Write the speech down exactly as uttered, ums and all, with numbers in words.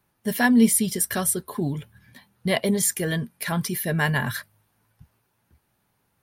The family seat is Castle Coole, near Enniskillen, County Fermanagh.